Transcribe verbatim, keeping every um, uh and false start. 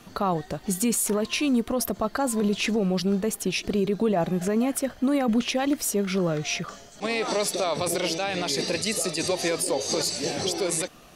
Каута. Здесь силачи не просто показывали, чего можно достичь при регулярных занятиях, но и обучали всех желающих. Мы просто возрождаем наши традиции дедов и отцов. То есть, что